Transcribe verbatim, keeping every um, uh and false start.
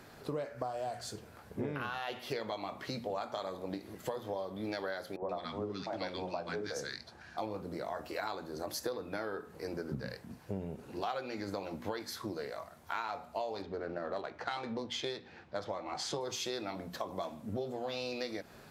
threat by accident? Mm. I care about my people. I thought I was going to be, first of all, you never asked me what I'm really going to do at this age. I wanted to be an archaeologist. I'm still a nerd, end of the day. Mm. A lot of niggas don't embrace who they are. I've always been a nerd. I like comic book shit. That's why my source shit, and I'm be talking about Wolverine, nigga.